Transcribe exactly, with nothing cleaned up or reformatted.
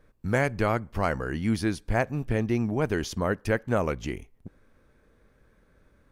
Mad Dog Primer uses patent-pending WeatherSmart technology.